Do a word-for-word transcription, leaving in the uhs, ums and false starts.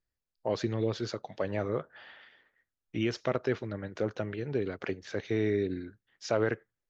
o si no lo haces acompañado. Y es parte fundamental también del aprendizaje el saber